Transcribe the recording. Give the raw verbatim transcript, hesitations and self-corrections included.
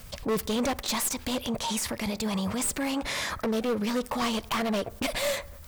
We've gained up just a bit in case we're gonna do any whispering, or maybe really quiet anime